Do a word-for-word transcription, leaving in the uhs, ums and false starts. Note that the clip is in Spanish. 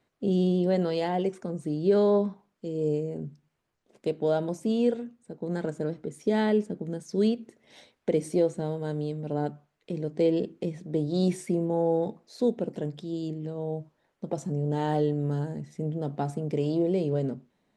Y bueno, ya Alex consiguió eh, que podamos ir, sacó una reserva especial, sacó una suite preciosa, mami, en verdad. El hotel es bellísimo, súper tranquilo, no pasa ni un alma, se siente una paz increíble y bueno.